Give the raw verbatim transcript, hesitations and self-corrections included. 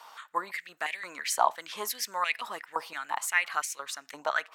where you could be bettering yourself. And his was more like, oh, like working on that side hustle or something. But like